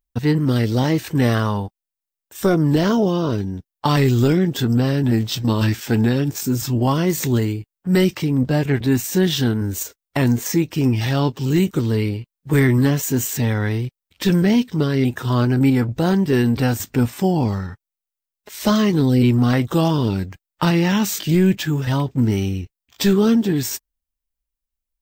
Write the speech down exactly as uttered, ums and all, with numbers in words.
in my life now. From now on, I learn to manage my finances wisely, making better decisions, and seeking help legally, where necessary, to make my economy abundant as before. Finally, my God, I ask you to help me to understand